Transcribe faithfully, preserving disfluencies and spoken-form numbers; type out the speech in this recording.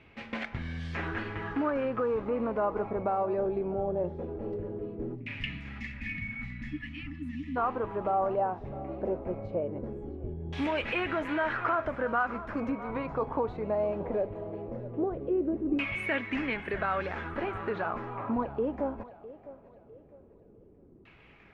Moj ego je vedno dobro prebavljal limone. Dobro prebavlja prepečenec. Moj ego z lahkoto prebavi tudi dve kokoši naenkrat. Moj ego tudi sardine prebavlja brez težav. Moj ego